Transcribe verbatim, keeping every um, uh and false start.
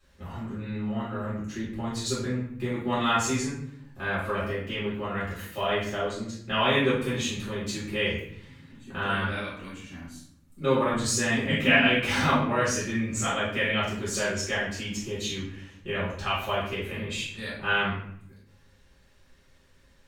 one hundred one or one hundred three points or something game week one last season uh, for like a game week one rank of five thousand. Now I ended up finishing twenty-two k. You um, that up, don't you, chance? No, but I'm just saying it got, it got worse. It didn't. It's not like getting off to a good start is guaranteed to get you, you know, top five k finish. Yeah. Um.